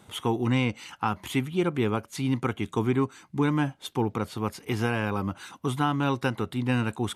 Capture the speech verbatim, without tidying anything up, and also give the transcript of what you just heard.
Evropskou unii a při výrobě vakcín proti covidu budeme spolupracovat s Izraelem, oznámil tento týden rakouský